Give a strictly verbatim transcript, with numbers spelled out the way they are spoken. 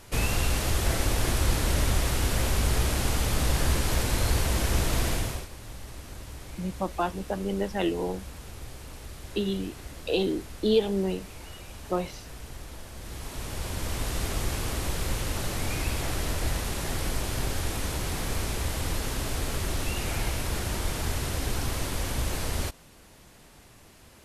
Mis papás no están bien de salud y el irme, pues